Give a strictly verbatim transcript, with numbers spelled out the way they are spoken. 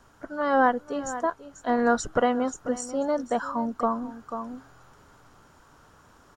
Nueva artista en los Premios de Cine de Hong Kong.